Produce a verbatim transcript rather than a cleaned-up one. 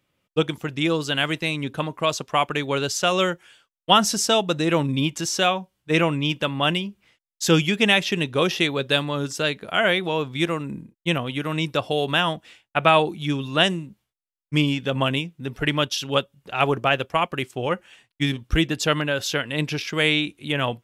looking for deals and everything, and you come across a property where the seller wants to sell, but they don't need to sell. They don't need the money. So you can actually negotiate with them where it's like, all right, well, if you don't, you know, you don't need the whole amount, about you lend me the money, then pretty much what I would buy the property for. You predetermine a certain interest rate, you know,